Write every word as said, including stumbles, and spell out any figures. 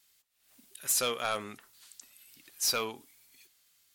So, um, so